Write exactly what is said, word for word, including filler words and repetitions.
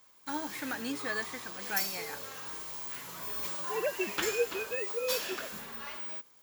哦，是吗？您学的是什么专业呀？